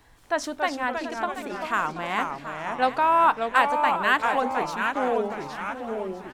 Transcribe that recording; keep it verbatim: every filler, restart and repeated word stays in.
แต่ชุดแต่งงานพี่ก็ต้องสีขาวไหมแล้วก็อาจจะแต่งหน้าโทนสีชมพู